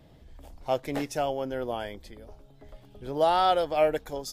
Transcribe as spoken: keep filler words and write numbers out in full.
How can you tell when they're lying to you? There's a lot of articles